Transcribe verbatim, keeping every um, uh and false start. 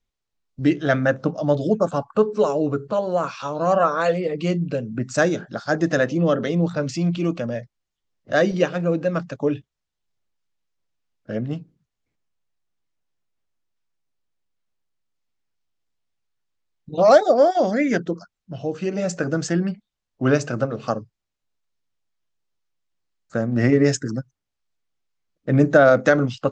ب... لما بتبقى مضغوطه فبتطلع وبتطلع حراره عاليه جدا، بتسيح لحد ثلاثين و40 و50 كيلو كمان. اي حاجه قدامك تاكلها. فاهمني؟ اه اه هي بتبقى، ما هو في ليها استخدام سلمي وليها استخدام للحرب. فاهم؟ هي ليها استخدام ان انت بتعمل محطات